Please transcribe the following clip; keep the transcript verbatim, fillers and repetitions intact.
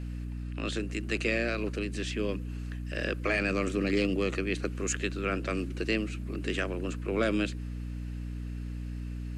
en el sentit de que la utilització plena d'una llengua que havia estat proscrita durant tant de temps plantejava alguns problemes.